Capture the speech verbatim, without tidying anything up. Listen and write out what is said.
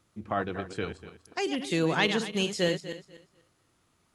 part of it too. I do too. I just need to